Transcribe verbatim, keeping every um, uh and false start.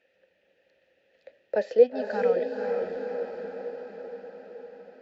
последний король